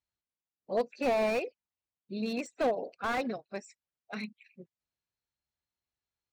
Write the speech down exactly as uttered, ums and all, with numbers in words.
Ok, listo. Ay, no, pues, ay,